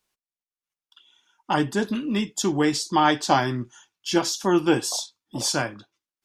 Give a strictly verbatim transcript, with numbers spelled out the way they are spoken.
"I didn't need to waste my time just for this," he said.